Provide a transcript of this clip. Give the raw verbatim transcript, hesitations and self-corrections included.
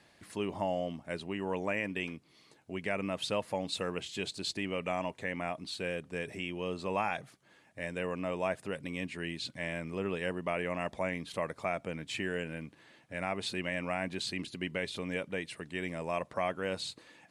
Flew home. As we were landing, we got enough cell phone service just as Steve O'Donnell came out and said that he was alive and there were no life-threatening injuries. And literally everybody on our plane started clapping and cheering. And, and obviously, man, Ryan just seems to be, based on the updates we're getting, a lot of progress.